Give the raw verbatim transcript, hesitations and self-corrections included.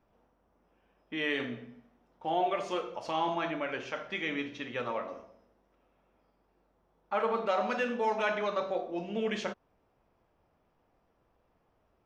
ഈ കോൺഗ്രസ് അസാമാന്യമായിട്ട് ശക്തി കൈവരിച്ചിരിക്കുക എന്നാണ് പറയുന്നത്. അവിടെ ഇപ്പോൾ ധർമ്മജൻ ബോൾഗാട്ടി വന്നപ്പോൾ ഒന്നുകൂടി ശക്തി